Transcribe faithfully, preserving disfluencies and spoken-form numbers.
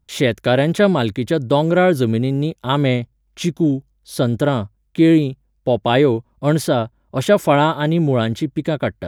शेतकारांच्या मालकीच्या दोंगराळ जमनींनी आंबे, चिकू, संत्रां, केळीं, पोपायो, अणसां अश्या फळां आनी मुळांचीं पिकां काडटात.